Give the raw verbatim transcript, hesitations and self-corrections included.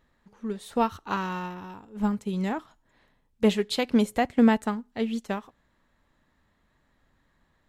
Du coup, le soir à vingt et une heures, ben, je check mes stats le matin à huit heures.